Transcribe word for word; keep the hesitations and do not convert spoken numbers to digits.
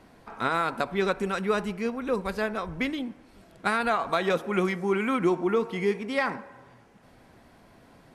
Ah, tapi orang tu nak jual tiga puluh pasal nak billing. Ah, tak bayar sepuluh ribu dulu, dua puluh kira ke diam.